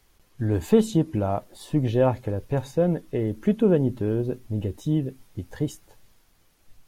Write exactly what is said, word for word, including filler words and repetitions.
Le fessier plat suggère que la personne est plutôt vaniteuse, négative et triste.